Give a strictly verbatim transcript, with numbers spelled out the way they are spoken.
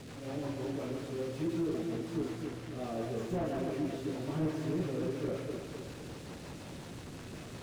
然后我感觉说，其实我们是啊有这样的一些，我们还结合的是。